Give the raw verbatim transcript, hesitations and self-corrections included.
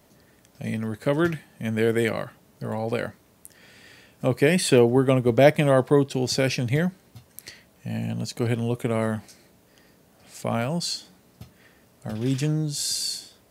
and recovered, and there they are. They're all there. Okay, so we're going to go back into our Pro Tools session here, and let's go ahead and look at our files, our regions,